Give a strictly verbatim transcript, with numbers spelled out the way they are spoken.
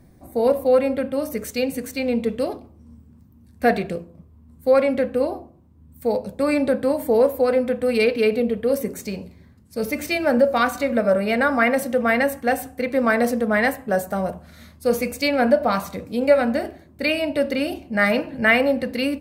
four, four into two, sixteen, sixteen into two, thirty-two. four into two, four, two into two, four, four into two, eight, eight into two, sixteen. So sixteen வந்து பாசிட்டிவ்ல வரும். ஏனா minus into minus plus திருப்பி minus into minus plus தான் வரும். So sixteen வந்து positive. இங்க வந்து three into three, nine, nine into three,